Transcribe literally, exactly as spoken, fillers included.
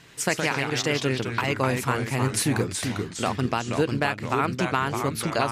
Verkehr eingestellt und im Allgäu fahren keine Züge. Und auch in Baden-Württemberg warnt die Bahn vor Zugausfällen.